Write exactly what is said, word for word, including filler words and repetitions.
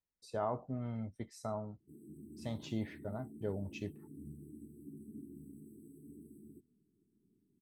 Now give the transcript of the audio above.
social com ficção científica, né? De algum tipo.